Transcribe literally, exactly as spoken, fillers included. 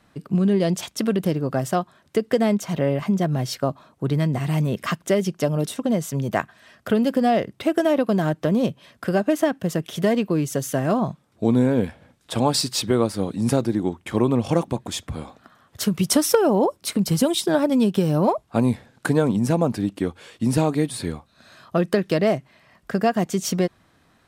문을 연 찻집으로 데리고 가서 뜨끈한 차를 한 잔 마시고 우리는 나란히 각자의 직장으로 출근했습니다. 그런데 그날 퇴근하려고 나왔더니 그가 회사 앞에서 기다리고 있었어요. 오늘 정아 씨 집에 가서 인사드리고 결혼을 허락받고 싶어요. 지금 미쳤어요? 지금 제정신을 하는 얘기예요? 아니, 그냥 인사만 드릴게요. 인사하게 해주세요. 얼떨결에 그가 같이 집에